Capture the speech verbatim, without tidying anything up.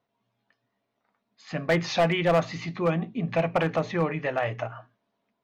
Zenbait sari irabazi zituen interpretazio hori dela eta.